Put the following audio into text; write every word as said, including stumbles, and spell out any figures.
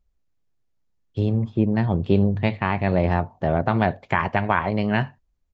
กินกินนะผมกินคล้ายๆกันเลยครับแต่ว่าต้องแบบกะจังหวะนิดนึงนะ